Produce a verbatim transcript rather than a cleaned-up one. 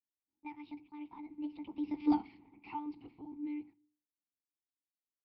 Now I should clarify that this little piece of fluff can't perform miracles.